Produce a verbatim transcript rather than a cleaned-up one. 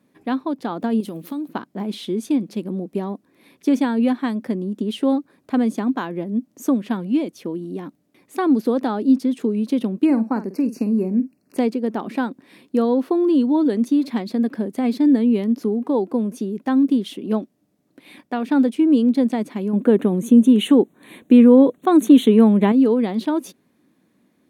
然后找到一种方法来实现这个目标。就像约翰·肯尼迪说，他们想把人送上月球一样。萨姆索岛一直处于这种变化的最前沿。在这个岛上，由风力涡轮机产生的可再生能源足够供给当地使用。岛上的居民正在采用各种新技术，比如放弃使用燃油燃烧器，